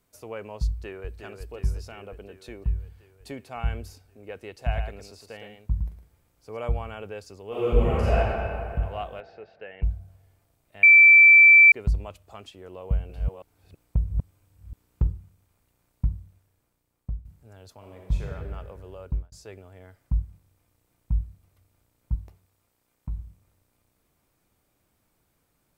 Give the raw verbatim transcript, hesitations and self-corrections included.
That's the way most do it. Kind of splits the sound up into two, two times. You get the attack and the sustain. So what I want out of this is a little bit more attack and a lot less sustain, and give us a much punchier low end. And I just want to make sure I'm not overloading my signal here.